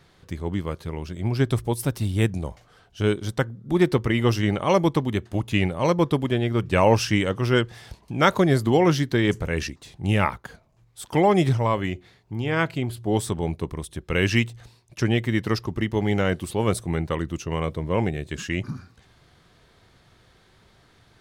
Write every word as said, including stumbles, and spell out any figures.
tých obyvateľov, že im už je to v podstate jedno. Že, že tak bude to Prigožín, alebo to bude Putin, alebo to bude niekto ďalší. Akože nakoniec dôležité je prežiť. Nejak. Skloniť hlavy, nejakým spôsobom to proste prežiť, čo niekedy trošku pripomína aj tú slovenskú mentalitu, čo ma na tom veľmi neteší.